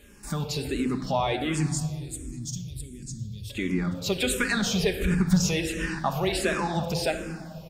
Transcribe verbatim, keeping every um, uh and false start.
filters that you've applied using Studio. So just for illustrative purposes, I've reset all of the set